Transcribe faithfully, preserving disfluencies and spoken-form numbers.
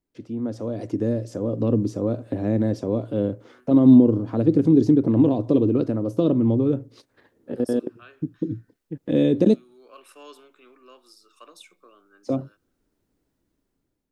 شتيمه، سواء اعتداء، سواء ضرب، سواء اهانه، سواء آه، تنمر. على فكره في مدرسين بيتنمروا على الطلبه دلوقتي، انا بستغرب من الموضوع ده. آه، صح ايوه. آه، تالت. والفاظ ممكن يقول لفظ خلاص شكرا انت. صح.